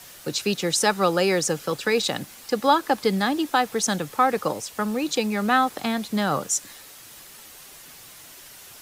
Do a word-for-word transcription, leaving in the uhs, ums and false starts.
which feature several layers of filtration to block up to ninety-five percent of particles from reaching your mouth and nose.